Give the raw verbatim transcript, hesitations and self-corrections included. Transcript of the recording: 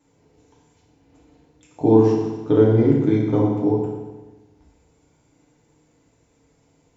коржик карамелька и компот